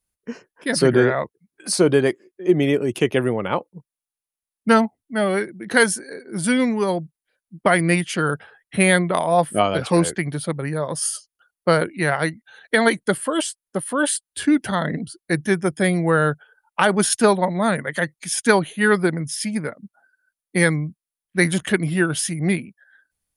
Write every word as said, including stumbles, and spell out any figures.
Can't so figure did, it out. So did it immediately kick everyone out? No, no, because Zoom will, by nature, hand off oh, the hosting right. to somebody else. But yeah, I and like the first the first two times it did the thing where I was still online. Like I could still hear them and see them. And they just couldn't hear or see me.